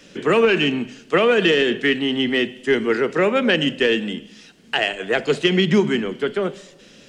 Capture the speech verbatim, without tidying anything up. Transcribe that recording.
Prove, provele pe ninime tămără, prove menitelni. Vea că ste mi dubino, to to